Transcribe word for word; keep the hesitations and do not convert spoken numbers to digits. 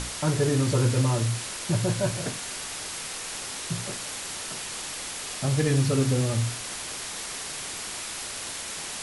Anche lì non sarebbe male. Anche lì non sarebbe male.